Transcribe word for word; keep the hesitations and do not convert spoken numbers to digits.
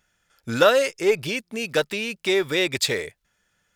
લય એ ગીતની ગતિ કે વેગ છે.